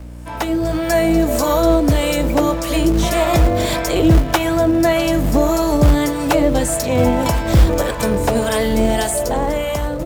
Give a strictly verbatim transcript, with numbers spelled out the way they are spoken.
Любила на его, на его плече. Ты любила на его, а не во сне. В этом феврале растаял.